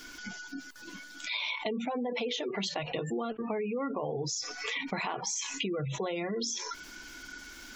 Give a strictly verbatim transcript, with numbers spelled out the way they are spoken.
And from the patient perspective, what are your goals? Perhaps fewer flares,